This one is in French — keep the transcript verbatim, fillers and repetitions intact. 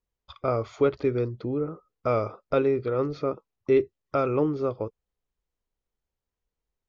à Fuerteventura, à Alegranza et à Lanzarote.